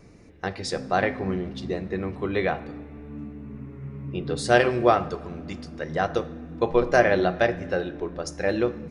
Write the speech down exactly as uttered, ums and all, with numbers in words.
anche se appare come un incidente non collegato. Indossare un guanto con un dito tagliato può portare alla perdita del polpastrello